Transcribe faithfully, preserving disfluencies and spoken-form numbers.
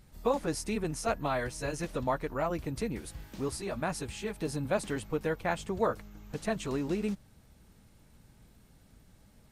B O F A's Steven Sutmeyer says if the market rally continues, we'll see a massive shift as investors put their cash to work, potentially leading